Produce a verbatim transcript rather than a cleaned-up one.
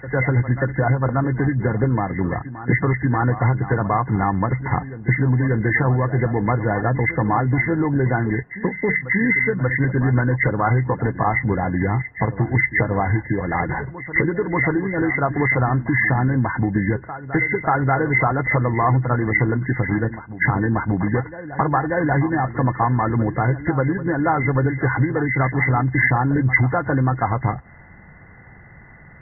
असल हकीकत क्या है, वरना मैं तेरी गर्दन मार दूंगा। इस पर उसकी माँ ने कहा कि तेरा बाप नामर्द था, इसलिए मुझे अंदेशा हुआ कि जब वो मर जाएगा तो उसका माल दूसरे लोग ले जाएंगे। तो उस चीज से बचने के लिए मैंने चरवाहे को अपने पास बुला लिया और तू उस चरवाहे की औलाद है। सैयदुल मुरसलीन अलैहिस्सलाम की शान महबूबियत, इसके ताजदार रिसालत सल्लल्लाहु अलैहि वसल्लम की फजीलत, शान महबूबियत और बारगाह इलाही में आपका मकाम मालूम होता है कि वलीद ने अल्लाह अज़्ज़ व जल के हबीब अलैहिस्सलाम की शान में झूठा कलिमा कहा था